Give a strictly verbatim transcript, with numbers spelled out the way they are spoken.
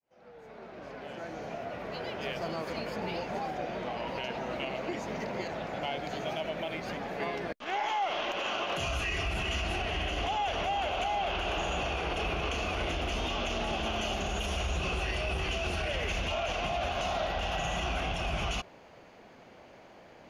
Yeah. No, this is another money thing for you.